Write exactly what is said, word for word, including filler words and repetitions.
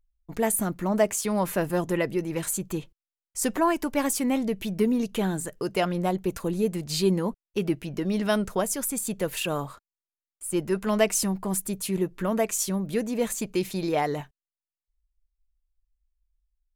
On place un plan d'action en faveur de la biodiversité. Ce plan est opérationnel depuis deux mille quinze au terminal pétrolier de Djeno et depuis deux mille vingt-trois sur ses sites offshore. Ces deux plans d'action constituent le plan d'action biodiversité filiale.